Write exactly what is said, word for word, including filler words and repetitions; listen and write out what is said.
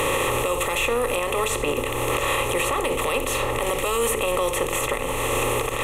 bow pressure and or speed, your sounding point, and the bow's angle to the string.